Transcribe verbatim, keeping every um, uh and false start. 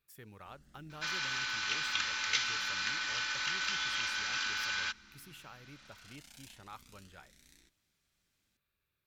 سے مراد اندازِ بیاں کی وہ صورت ہے جو فنی اور تخلیقی خصوصیات کے سبب کسی شاعری تخلیق کی شناخت بن جائے۔